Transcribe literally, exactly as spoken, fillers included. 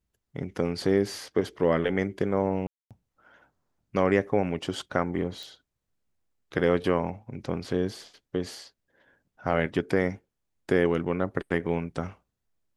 Entonces, pues probablemente no, no habría como muchos cambios, creo yo. Entonces, pues, a ver, yo te, te devuelvo una pregunta.